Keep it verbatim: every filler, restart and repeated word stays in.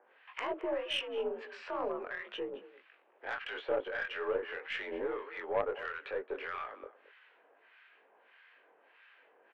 Adjuration means solemn urging. After such adjuration, she knew he wanted her to take the job.